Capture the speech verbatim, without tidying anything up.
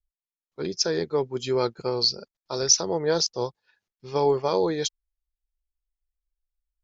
"Okolica jego budziła grozę, ale samo miasto wywoływało jeszcze